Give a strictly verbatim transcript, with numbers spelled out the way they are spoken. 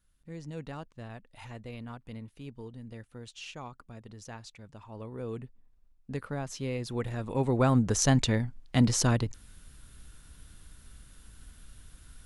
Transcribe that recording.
There is no doubt that, had they not been enfeebled in their first shock by the disaster of the Hollow Road, the cuirassiers would have overwhelmed the center and decided